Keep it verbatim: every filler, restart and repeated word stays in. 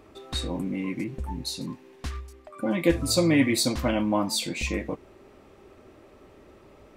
So maybe some, going to get some maybe some kind of monster shape.